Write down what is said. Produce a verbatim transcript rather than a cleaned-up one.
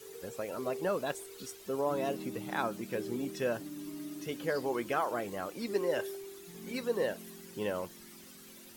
And it's like, I'm like, no, that's just the wrong attitude to have, because we need to take care of what we got right now. Even if, even if, you know,